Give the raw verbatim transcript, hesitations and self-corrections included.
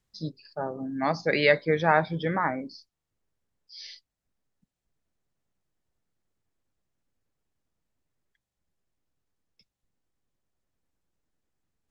Que que fala? Nossa, e aqui eu já acho demais.